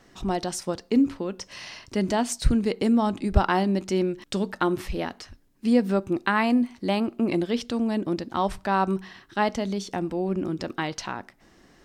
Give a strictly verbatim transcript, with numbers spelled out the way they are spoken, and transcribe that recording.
Nochmal das Wort Input, denn das tun wir immer und überall mit dem Druck am Pferd. Wir wirken ein, lenken in Richtungen und in Aufgaben, reiterlich am Boden und im Alltag.